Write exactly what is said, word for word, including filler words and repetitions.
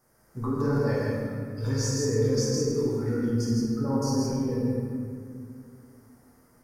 Godard, restez, restez, pauvre jolie, ces plantes s'écriaient.